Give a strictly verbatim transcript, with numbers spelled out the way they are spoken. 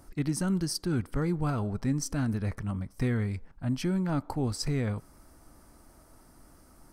It is understood very well within standard economic theory, and during our course here,